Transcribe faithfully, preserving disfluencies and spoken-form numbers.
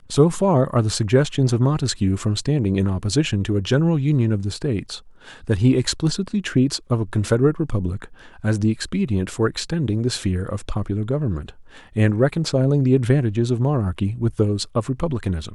So far are the suggestions of Montesquieu from standing in opposition to a general union of the states, that he explicitly treats of a confederate republic as the expedient for extending the sphere of popular government, and reconciling the advantages of monarchy with those of republicanism.